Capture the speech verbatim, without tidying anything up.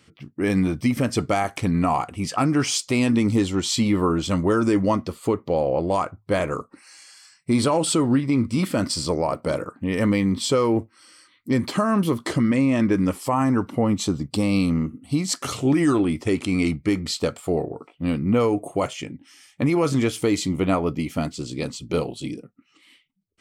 and the defensive back cannot. He's understanding his receivers and where they want the football a lot better. He's also reading defenses a lot better. I mean, so in terms of command and the finer points of the game, he's clearly taking a big step forward, you know, no question. And he wasn't just facing vanilla defenses against the Bills either.